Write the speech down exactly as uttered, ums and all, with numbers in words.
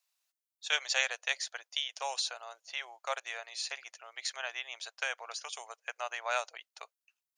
Söömishäirete ekspert T. Dawson on Thew Guardianis selgitanud, miks mõned inimesed tõepoolest usuvad, et nad ei vaja toitu.